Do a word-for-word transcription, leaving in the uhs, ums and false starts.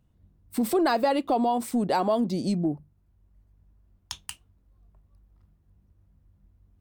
Fufu na very common food among the Igbo.